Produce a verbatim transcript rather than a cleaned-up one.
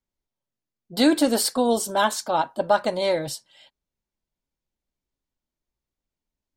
Due to the school's mascot, the Buccaneers.